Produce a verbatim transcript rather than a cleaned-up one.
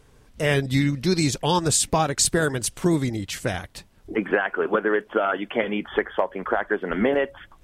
and you do these on-the-spot experiments proving each fact. Exactly. Whether it's uh, you can't eat six saltine crackers in a minute,